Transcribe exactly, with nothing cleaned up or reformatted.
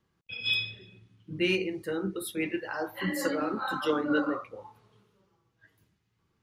They in turn persuaded Alfred Sarant to join the network.